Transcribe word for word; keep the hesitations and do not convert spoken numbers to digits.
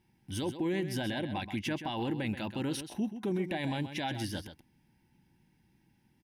जो पळयत जाल्यार बाकीच्या पावर बँका परस खूब कमी टायमान चार्ज जाता.